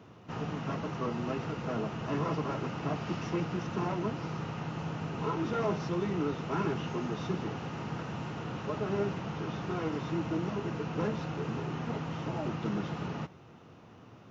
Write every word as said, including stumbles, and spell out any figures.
Didn't happen to a nicer fella. And hasn't that with that to treat us to our with? Mamselle Celine has vanished from the city. But I have just now received a note at the desk that may help solve the mystery.